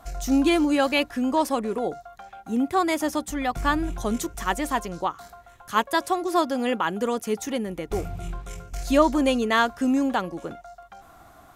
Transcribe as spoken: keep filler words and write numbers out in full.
중개무역의 근거 서류로 인터넷에서 출력한 건축 자재 사진과 가짜 청구서 등을 만들어 제출했는데도 기업은행이나 금융당국은